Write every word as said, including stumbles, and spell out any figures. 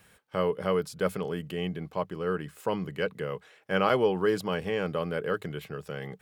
how how it's definitely gained in popularity from the get-go. And I will raise my hand on that air conditioner thing.